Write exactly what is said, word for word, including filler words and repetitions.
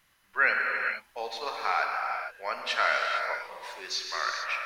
Brim also had one child from her first marriage.